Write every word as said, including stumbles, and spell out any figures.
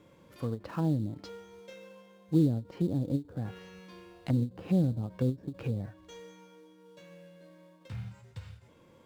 for retirement. We are T I A Press, and we care about those who care.